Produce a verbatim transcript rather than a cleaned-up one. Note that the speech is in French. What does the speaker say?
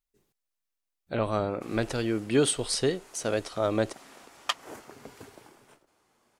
Alors un matériau biosourcé, ça va être un matériau